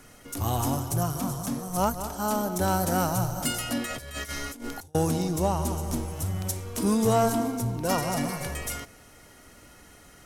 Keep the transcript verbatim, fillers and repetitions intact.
あなたなら恋は不安な